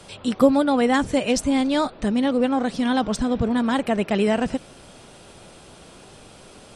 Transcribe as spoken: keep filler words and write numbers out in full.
Y como novedad, este año también el Gobierno regional ha apostado por una marca de calidad referencial